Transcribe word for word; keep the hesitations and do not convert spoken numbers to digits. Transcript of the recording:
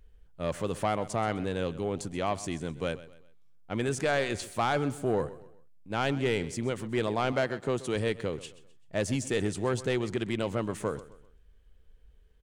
uh, for the final time, and then it'll go into the offseason. But, I mean, this guy is five and four, nine games. He went from being a linebacker coach to a head coach. As he said, his worst day was going to be November first.